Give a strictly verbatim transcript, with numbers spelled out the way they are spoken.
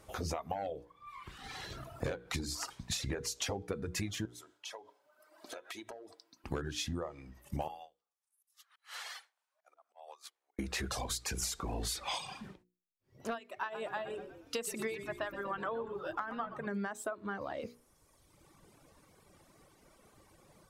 Was that mole? Yep, because she gets choked at the teachers, or choked at people. Where does she run? Mall. And that mall is way too close to the schools. Oh. Like, I, I disagreed with everyone. Oh, I'm not going to mess up my life.